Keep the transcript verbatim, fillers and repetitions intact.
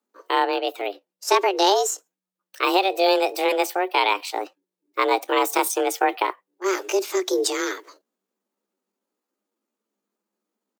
Uh, maybe three. Separate days? I hit it doing it during this workout, actually. On the, when I was testing this workout. Wow, good fucking job.